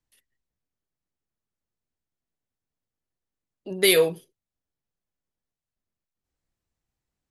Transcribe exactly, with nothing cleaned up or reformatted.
Deu.